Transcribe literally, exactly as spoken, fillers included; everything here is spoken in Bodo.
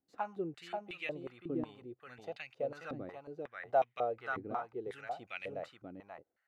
सानजुनथि बिगियानगिरिफोरनि मोनसे थांखियानो जाबाय दाब्बा गेलेग्रा जुन्थि बानायनाय